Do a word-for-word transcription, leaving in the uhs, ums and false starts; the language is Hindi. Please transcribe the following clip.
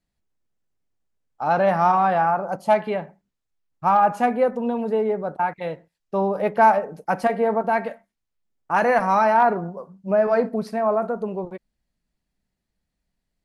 अरे हाँ यार, अच्छा किया। हाँ अच्छा किया तुमने मुझे ये बता के। तो एक का अच्छा किया बता के। अरे हाँ यार, मैं वही पूछने वाला था तुमको।